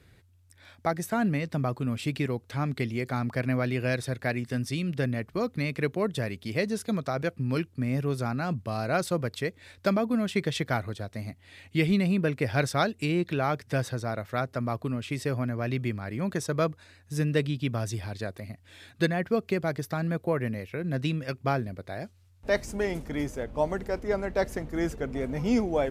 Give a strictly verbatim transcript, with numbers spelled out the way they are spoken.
पाकिस्तान में तंबाकूनोशी की रोकथाम के लिए काम करने वाली गैर सरकारी तंजीम द नेटवर्क ने एक रिपोर्ट जारी की है जिसके मुताबिक मुल्क में रोज़ाना बारह सौ बच्चे तंबाकूनोशी का शिकार हो जाते हैं। यही नहीं बल्कि हर साल एक लाख दस हज़ार अफराद तंबाकूनोशी से होने वाली बीमारियों के सबब ज़िंदगी की बाजी हार जाते हैं। द नेटवर्क के पाकिस्तान में कोऑर्डिनेटर नदीम इकबाल ने बताया, टैक्स में इंक्रीज है, गवर्नमेंट कहती है हमने टैक्स इंक्रीज कर दिया, नहीं हुआ है।